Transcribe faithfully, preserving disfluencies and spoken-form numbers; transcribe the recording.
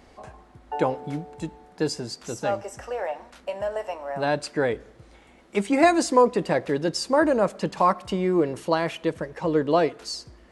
Don't you, this is the thing. Smoke is clearing in the living room. That's great. If you have a smoke detector that's smart enough to talk to you and flash different colored lights,